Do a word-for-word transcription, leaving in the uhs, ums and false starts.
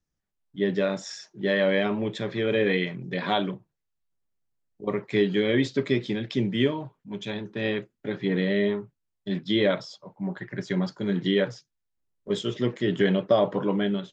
y ellas ya, ya vean mucha fiebre de, de Halo. Porque yo he visto que aquí en el Quindío mucha gente prefiere el Gears o como que creció más con el Gears. O eso es lo que yo he notado por lo menos.